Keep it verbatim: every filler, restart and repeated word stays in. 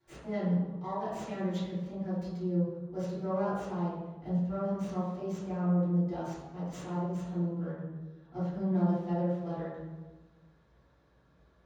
Then all that Sanders could think of to do was to go outside and throw himself face downward in the dust by the side of his hummingbird, of whom not a feather fluttered.